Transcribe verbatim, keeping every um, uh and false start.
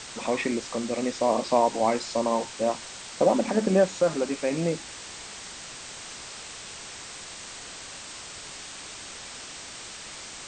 الحواوشي الاسكندراني صع- صعب وعايز صنعة وبتاع. فبعمل الحاجات اللي هي السهلة دي، فاهمني؟